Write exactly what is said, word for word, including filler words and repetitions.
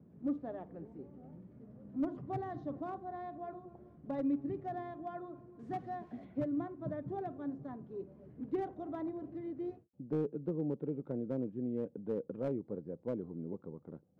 موږ ته راکړل سي موږ خپله شفاف رایه غواړو بایومټریک رایه غواړو ځکه هلمند په دا ټول افغانستان کې ډېر قرباني ورکړي دي. د دغو مترجو کاندیدانو ځینې د رایو پر زیاتوالي هم نیوکه وکړه.